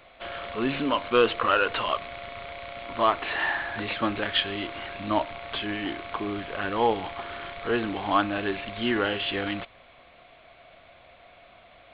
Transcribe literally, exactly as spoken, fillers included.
Well, this is my first prototype, but this one's actually not too good at all. The reason behind that is the gear ratio in